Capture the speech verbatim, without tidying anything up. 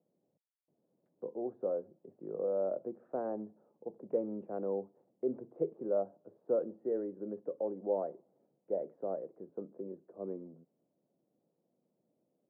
But also, if you're a big fan of the gaming channel, in particular a certain series with Mister Ollie White, get excited because something is coming